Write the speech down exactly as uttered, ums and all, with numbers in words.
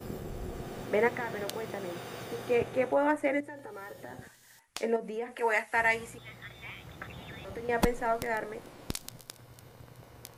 Ven acá, pero cuéntame, ¿qué, qué puedo hacer en Santa Marta en los días que voy a estar ahí? Si no tenía pensado quedarme.